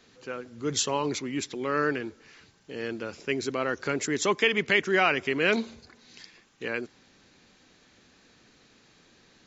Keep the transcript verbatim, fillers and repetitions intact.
uh, good songs we used to learn and and uh, things about our country. It's okay to be patriotic, amen? Yeah.